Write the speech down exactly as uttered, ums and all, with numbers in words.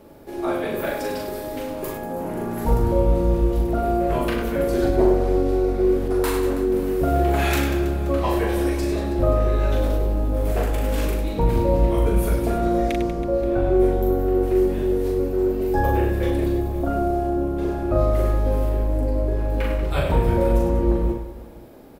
I've been infected. I've been infected. I've been infected. I've been infected. I've been infected. I've been infected.